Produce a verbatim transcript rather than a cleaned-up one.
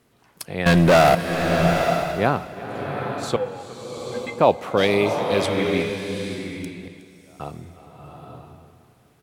And uh, yeah, so I think I'll pray as we begin. Um,